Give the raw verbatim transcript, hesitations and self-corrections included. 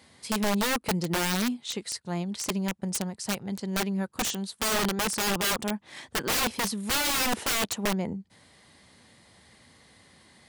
"It's even you can deny," she exclaimed, sitting up in some excitement and letting her cushions fall in a mess all about her, "that life is very unfair to women."